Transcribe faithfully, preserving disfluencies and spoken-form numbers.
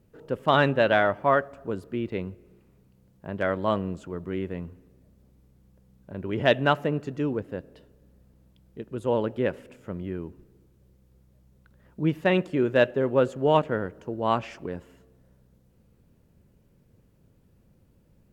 to find that our heart was beating and our lungs were breathing. And we had nothing to do with it. It was all a gift from you. We thank you that there was water to wash with,